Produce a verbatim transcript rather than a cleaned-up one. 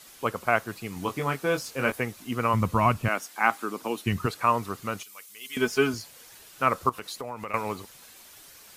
like a Packer team looking like this. And I think even on the broadcast after the postgame, Chris Collinsworth mentioned like maybe this is not a perfect storm, but I don't know,